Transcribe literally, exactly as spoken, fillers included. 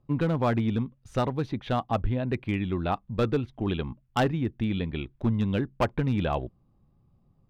അങ്കണവാടിയിലും സർവശിക്ഷ അഭിയാന്റെ കീഴിലുള്ള ബദൽ സ്കൂളിലും അരി എത്തിയില്ലെങ്കിൽ കുഞ്ഞുങ്ങൾ പട്ടിണിയിലാവും.